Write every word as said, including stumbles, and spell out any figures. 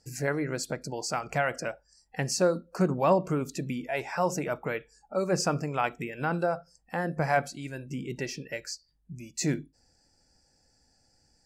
very respectable sound character, and so could well prove to be a healthy upgrade over something like the Ananda and perhaps even the Edition X V two.